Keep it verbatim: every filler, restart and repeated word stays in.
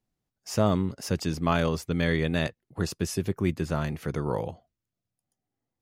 Some, such as Miles the Marionette, were specifically designed for the role.